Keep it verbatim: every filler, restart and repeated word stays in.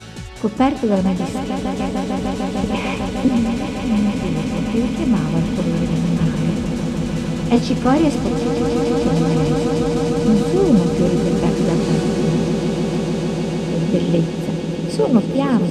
coperto da una distinta che chiamava il colore del mare. La cicoria sportiva non sono fiori decorati da bellezza, sono piante